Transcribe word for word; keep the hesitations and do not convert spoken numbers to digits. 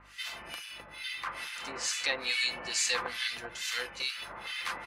Please, can you win the seven hundred thirty?